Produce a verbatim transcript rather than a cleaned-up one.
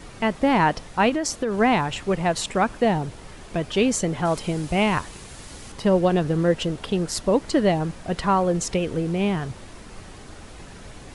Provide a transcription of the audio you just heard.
At that, Idas the rash would have struck them, but Jason held him back, till one of the merchant kings spoke to them, a tall and stately man.